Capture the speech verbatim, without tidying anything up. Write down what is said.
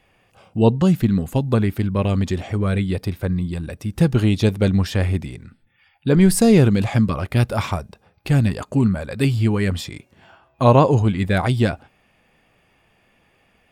والضيف المفضل في البرامج الحوارية الفنية التي تبغي جذب المشاهدين. لم يساير ملحم بركات أحد، كان يقول ما لديه ويمشي. آراؤه الإذاعية